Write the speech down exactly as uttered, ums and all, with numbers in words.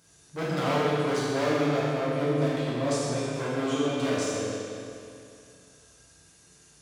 But now it was boiling up on him and he must make provision against it.